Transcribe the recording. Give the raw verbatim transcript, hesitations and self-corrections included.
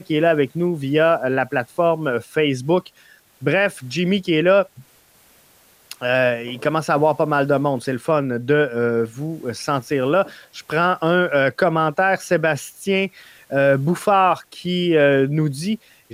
qui est là avec nous via la plateforme Facebook. Bref, Jimmy qui est là. Euh, il commence à avoir pas mal de monde. C'est le fun de euh, vous sentir là. Je prends un euh, commentaire. Sébastien euh, Bouffard qui euh, nous dit